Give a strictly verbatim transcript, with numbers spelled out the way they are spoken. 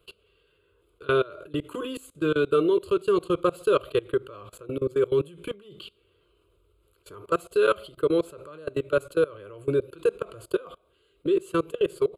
Euh, les coulisses d'un entretien entre pasteurs, quelque part, ça nous est rendu public. C'est un pasteur qui commence à parler à des pasteurs, et alors vous n'êtes peut-être pas pasteur, mais c'est intéressant,